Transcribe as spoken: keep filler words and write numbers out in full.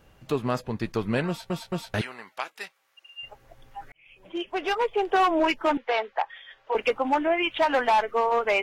Puntitos más, puntitos menos. ¿Hay un empate? Sí, pues yo me siento muy contenta, porque como lo he dicho a lo largo de